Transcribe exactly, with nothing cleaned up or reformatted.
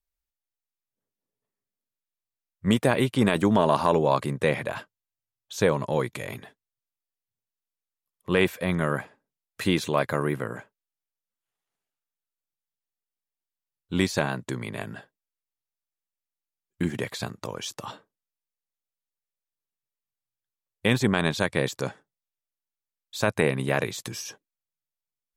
Mitä ikinä Jumala haluaakin tehdä, se on oikein. Leif Enger, Peace Like a River. Lisääntyminen. yhdeksäntoista. Ensimmäinen säkeistö. Säteen järistys.